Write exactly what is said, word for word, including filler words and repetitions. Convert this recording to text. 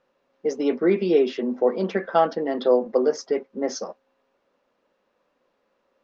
is the abbreviation for Intercontinental Ballistic Missile.